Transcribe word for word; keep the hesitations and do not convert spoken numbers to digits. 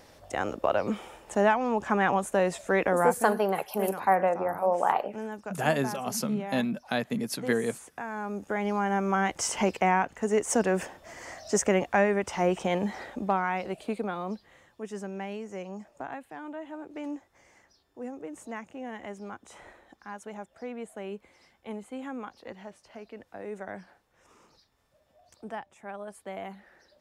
down the bottom. So that one will come out once those fruit are ripe. This is something that can be part of your whole life. That is awesome, here. And I think it's a very... This um, Brandywine I might take out because it's sort of just getting overtaken by the cucamelon, which is amazing. But I found I haven't been, we haven't been snacking on it as much as we have previously, and you see how much it has taken over that trellis there.